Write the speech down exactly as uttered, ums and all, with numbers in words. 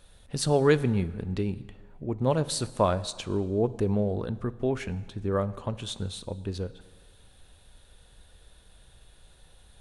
His whole revenue, indeed, would not have sufficed to reward them all in proportion to their unconsciousness of desert.